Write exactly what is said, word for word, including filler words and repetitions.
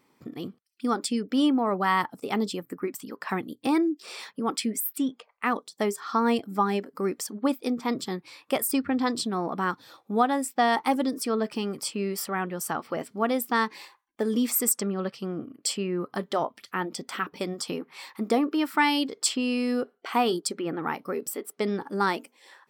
You want to be more aware of the energy of the groups that you're currently in. You want to seek out those high vibe groups with intention. Get super intentional about what is the evidence you're looking to surround yourself with. What is the belief system you're looking to adopt and to tap into. And don't be afraid to pay to be in the right groups. It's been like